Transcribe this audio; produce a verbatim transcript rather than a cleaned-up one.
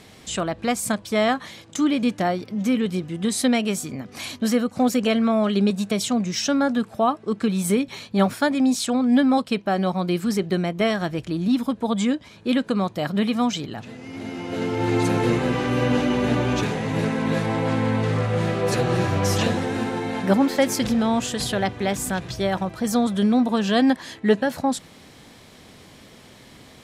sur la place Saint-Pierre. Tous les détails dès le début de ce magazine. Nous évoquerons également les méditations du chemin de croix au Colisée. Et en fin d'émission, ne manquez pas nos rendez-vous hebdomadaires avec les livres pour Dieu et le commentaire de l'Évangile. Grande fête ce dimanche sur la place Saint-Pierre en présence de nombreux jeunes. Le pape François